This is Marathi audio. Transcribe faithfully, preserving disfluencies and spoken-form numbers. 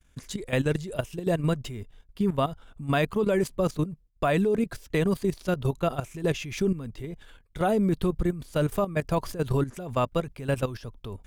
ची ॲलर्जी असलेल्यांमध्ये किंवा मॅक्रोलाइड्सपासून पायलोरिक स्टेनोसिसचा धोका असलेल्या शिशूंमध्ये ट्रायमिथोप्रिम सल्फामेथॉक्सॅझोलचा वापर केला जाऊ शकतो.